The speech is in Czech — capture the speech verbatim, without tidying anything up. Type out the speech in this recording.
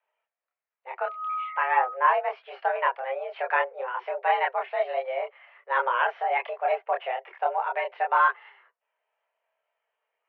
Jako, náli bez čistovina, to není nic šokantního. Asi úplně nepošleš lidi na Mars, jakýkoliv počet, k tomu, aby třeba